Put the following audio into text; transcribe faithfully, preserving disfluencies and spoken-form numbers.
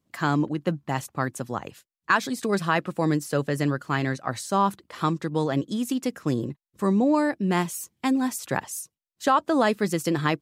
come with the best parts of life. Ashley Store's high-performance sofas and recliners are soft, comfortable, and easy to clean for more mess and less stress. Shop the life-resistant high